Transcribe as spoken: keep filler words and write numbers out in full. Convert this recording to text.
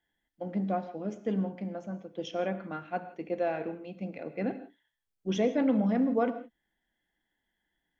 ممكن تقعد في hostel، ممكن مثلًا تتشارك مع حد كده room meeting أو كده، وشايفة إنه مهم برضه